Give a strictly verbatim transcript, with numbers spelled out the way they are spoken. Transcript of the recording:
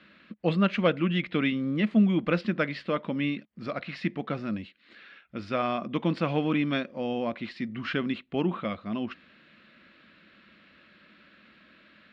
označovať ľudí, ktorí nefungujú presne takisto ako my, za akýchsi pokazených. Za, dokonca hovoríme o akýchsi duševných poruchách. Áno, už